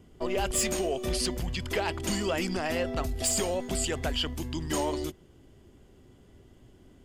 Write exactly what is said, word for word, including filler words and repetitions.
И от всего пусть все будет как было, и на этом все. Пусть я дальше буду мерзнуть.